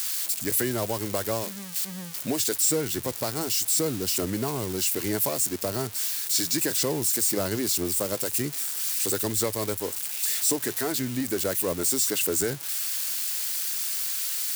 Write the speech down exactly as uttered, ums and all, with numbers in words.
Il a failli en avoir une bagarre. Mm-hmm, mm-hmm. Moi, j'étais tout seul, j'ai pas de parents, je suis tout seul, là, je suis un mineur, là, je peux rien faire, c'est des parents. Si je dis quelque chose, qu'est-ce qui va arriver? Si je vais me faire attaquer, je faisais comme si je n'entendais pas. Sauf que quand j'ai eu le livre de Jackie Robinson, ce que je faisais,